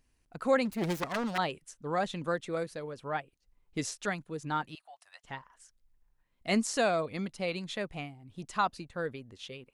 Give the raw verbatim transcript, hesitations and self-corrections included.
According to his own lights, the Russian virtuoso was right. His strength was not equal to the task. And so, imitating Chopin, he topsy-turvied the shading.